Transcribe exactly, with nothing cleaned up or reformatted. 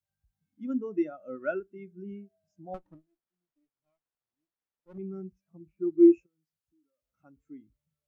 Even though they are a relatively small community, they have prominent contributions to the country.